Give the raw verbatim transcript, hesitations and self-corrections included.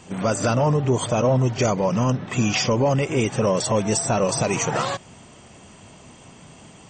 و زنان و دختران و جوانان پیشروان اعتراضهای سراسری شدند.